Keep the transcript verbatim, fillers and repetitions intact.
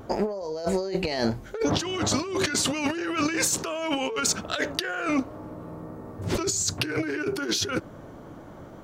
Roll a level again. And George Lucas will re-release Star Wars again! The skinny edition!